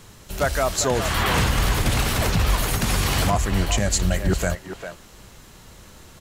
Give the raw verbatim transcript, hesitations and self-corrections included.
Back up, soldier. I'm offering you a chance to make your family.